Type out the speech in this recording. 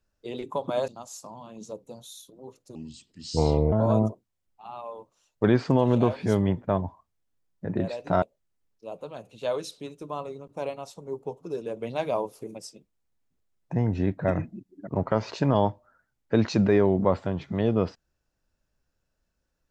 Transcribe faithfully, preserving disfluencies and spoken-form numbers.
Ele começa ações a ter um surto Ah, psicótico, tal, por isso o que nome já do é o filme, então. Hereditário. hereditário. Exatamente, que já é o espírito maligno querendo assumir o corpo dele. É bem legal o filme, assim. Entendi, cara. Nunca assisti, não. Ele te deu bastante medo, assim?